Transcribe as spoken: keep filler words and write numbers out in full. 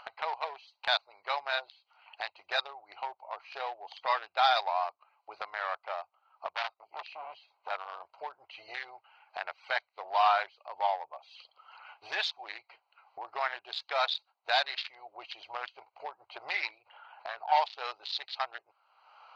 my co-host, Kathleen Gomez, and together we hope our show will start a dialogue with America about the issues that are important to you and affect the lives of all of us. This week, we're going to discuss that issue which is most important to me, and also the six hundred